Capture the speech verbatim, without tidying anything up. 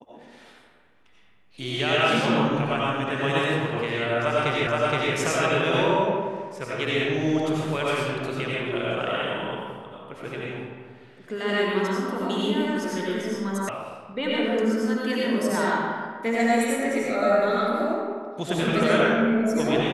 Y ya no, capaz no te mueres porque la verdad es que, la verdad es que empezar de nuevo se requiere mucho esfuerzo y mucho tiempo. Y la verdad, ya no, no, preferimos. Claro, y más con familia, pues el proceso es más. Ve, pero entonces no entiendo, o sea, te saliste de ese banco, puse mi celular, comí